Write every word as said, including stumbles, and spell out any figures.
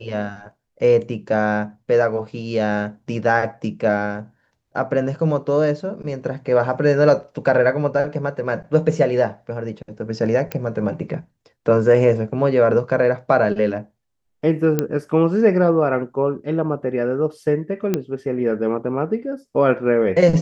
psicología, ética, pedagogía, didáctica. Aprendes como todo eso mientras que vas aprendiendo la- tu carrera como tal, que es matemática, tu especialidad, mejor dicho, tu especialidad que es matemática. Entonces eso es como llevar dos carreras paralelas. Entonces, es como si se graduaran con, en la materia de docente con la especialidad de matemáticas o al revés.